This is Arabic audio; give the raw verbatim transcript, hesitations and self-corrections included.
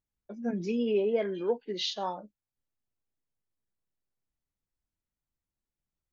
اصلا دي هي الروح للشعر.